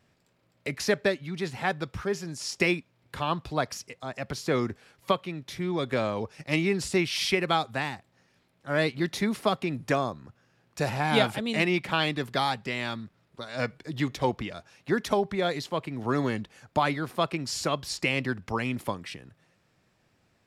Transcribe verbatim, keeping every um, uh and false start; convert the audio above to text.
Except that you just had the prison state complex uh, episode fucking two ago, and you didn't say shit about that. All right? You're too fucking dumb to have yeah, I mean, any kind of goddamn uh, utopia. Your utopia is fucking ruined by your fucking substandard brain function.